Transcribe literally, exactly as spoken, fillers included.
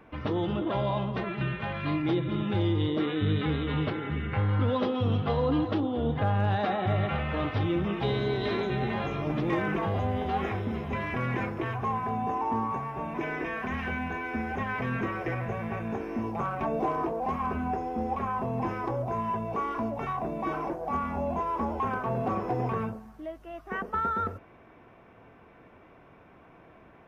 ôm hòm miên mê luông ốn thu cài còn chiêng kê muôn